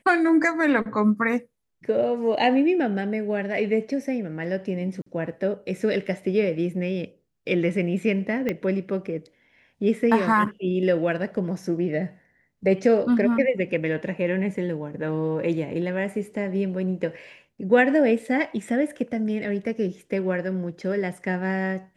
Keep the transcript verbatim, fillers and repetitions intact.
No, nunca me lo compré. ¿Cómo? A mí mi mamá me guarda, y de hecho, o sea, mi mamá lo tiene en su cuarto, eso, el castillo de Disney, el de Cenicienta, de Polly Pocket, y ese mi mamá Ajá. sí lo guarda como su vida. De hecho, creo que Ujú. desde que me lo trajeron ese lo guardó ella, y la verdad sí está bien bonito. Guardo esa, y sabes que también, ahorita que dijiste, guardo mucho las cava,